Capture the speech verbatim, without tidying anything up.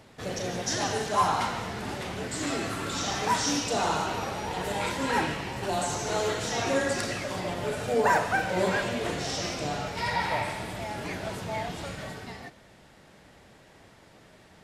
Katerina Chavita, number two, Shannon Shita, number three, Glasgow Shepherd, and number four, Old English Shita.